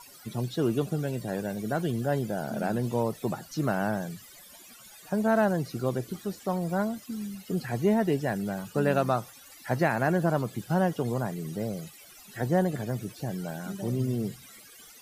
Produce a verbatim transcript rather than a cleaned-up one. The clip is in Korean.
정치적 의견 표명의 자유라는 게 나도 인간이다라는 음. 것도 맞지만 판사라는 직업의 특수성상 음. 좀 자제해야 되지 않나. 그걸 음. 내가 막 자제 안 하는 사람을 비판할 정도는 아닌데 자제하는 게 가장 좋지 않나. 네. 본인이